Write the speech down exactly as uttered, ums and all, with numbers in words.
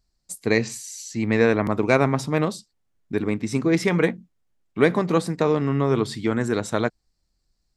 tres y media de la madrugada más o menos, del veinticinco de diciembre, lo encontró sentado en uno de los sillones de la sala